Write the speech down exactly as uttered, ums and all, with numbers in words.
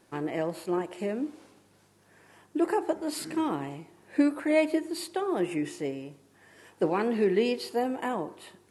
Anyone else like him? Look up at the sky. Who created the stars you see? The one who leads them out